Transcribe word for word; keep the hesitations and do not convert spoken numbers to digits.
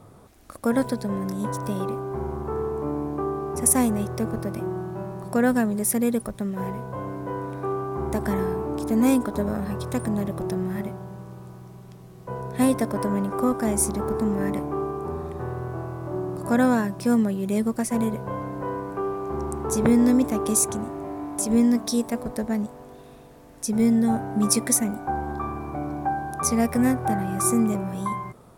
心と共に生きている。些細な一言で心が乱されることもある。だから汚い言葉を吐きたくなることもある。吐いた言葉に後悔することもある。心は今日も揺れ動かされる。自分の見た景色に、自分の聞いた言葉に、自分の未熟さに。辛くなったら休んでもいい。